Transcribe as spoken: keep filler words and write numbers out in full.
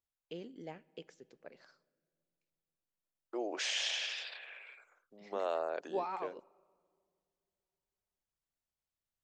El, la ex de tu pareja. Ush, marica. Wow.